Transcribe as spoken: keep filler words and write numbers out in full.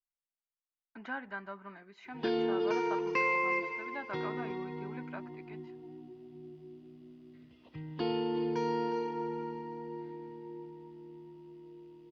ჯარიდან დაბრუნების შემდეგ ჩააბარა სახელმწიფო გამოცდები და დაკავდა იურიდიული პრაქტიკით.